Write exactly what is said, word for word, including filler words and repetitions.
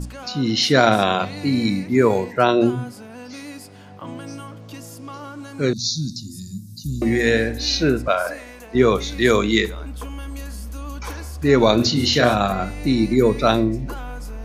记下第六章。二十四节，旧约四百六十六页，列王记下第六章。